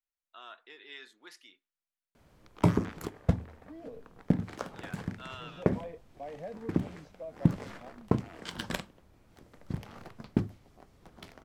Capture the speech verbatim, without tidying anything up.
Uh, it is whiskey. Really? Yeah. Uh, my, my head was really stuck on the mountain.